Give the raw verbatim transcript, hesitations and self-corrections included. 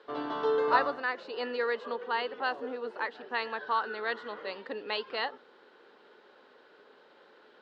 I wasn't actually in the original play. The person who was actually playing my part in the original thing couldn't make it.